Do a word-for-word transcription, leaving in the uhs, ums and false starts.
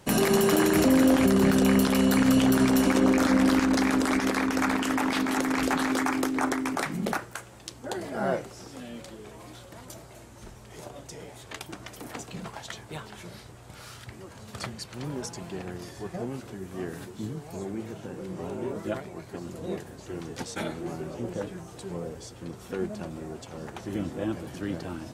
To Gary, we're coming through here. Mm-hmm. When we hit that environment, yeah. we're coming here during the descent line. Okay. Twice. And the third time we retired. So you're going to vamp it three times.